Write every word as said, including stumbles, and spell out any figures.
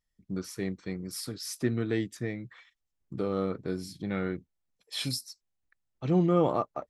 the same thing. It's so stimulating. The there's, you know, it's just, I don't know. I,